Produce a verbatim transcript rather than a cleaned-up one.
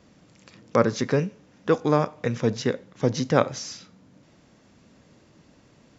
Butter Chicken Dhokla and Fajitas